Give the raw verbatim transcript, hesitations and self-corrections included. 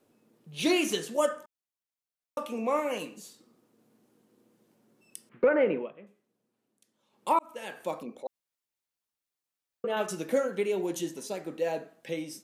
Jesus, what fucking minds? But anyway, off that fucking part. Now to the current video, which is the Psycho Dad Pays